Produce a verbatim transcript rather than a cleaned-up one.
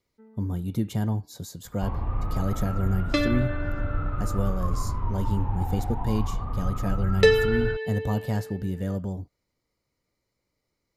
on my YouTube channel, so subscribe to Cali Traveler ninety-three, as well as liking my Facebook page, Cali Traveler ninety-three, and the podcast will be available